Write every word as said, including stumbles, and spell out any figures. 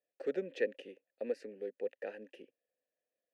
ꯈꯨꯗꯨꯝ ꯆꯟꯈꯤ ꯑꯃꯁꯨꯡ ꯂꯣꯏꯄꯣꯠ ꯀꯥꯍꯟꯈꯤ꯫